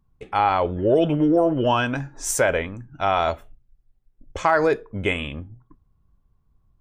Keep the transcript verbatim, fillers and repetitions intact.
uh, World War One setting, uh, pilot game.